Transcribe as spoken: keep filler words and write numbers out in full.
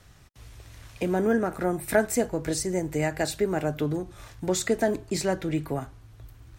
Emmanuel Macron Frantziako presidenteak azpimarratu du bozketan islaturikoa.